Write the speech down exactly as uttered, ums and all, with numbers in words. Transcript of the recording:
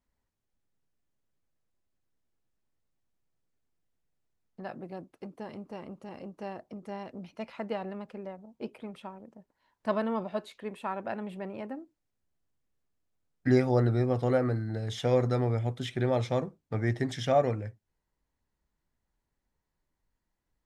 لا بجد، انت انت انت انت انت محتاج حد يعلمك اللعبة. ايه كريم شعر ده؟ طب انا ما بحطش كريم شعر بقى، انا مش بني ادم؟ ليه هو اللي بيبقى طالع من الشاور ده ما بيحطش كريم على شعره؟ ما بيتنش شعره ولا ايه؟